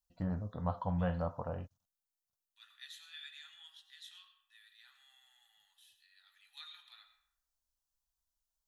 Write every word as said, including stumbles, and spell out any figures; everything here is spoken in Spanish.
que es lo que más convenga por ahí. Bueno, eso deberíamos, eso deberíamos eh, averiguarlo para